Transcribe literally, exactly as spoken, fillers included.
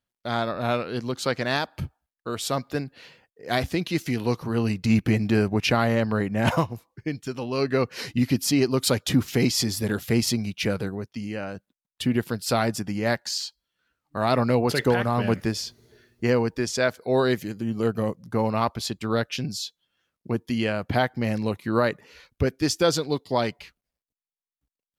I don't know. It looks like an app or something. I think if you look really deep into, which I am right now, into the logo, you could see it looks like two faces that are facing each other with the uh, two different sides of the X. Or I don't know what's like going Pac-Man. on with this. Yeah, with this F. Or if you're go, going opposite directions with the uh, Pac-Man look, you're right. But this doesn't look like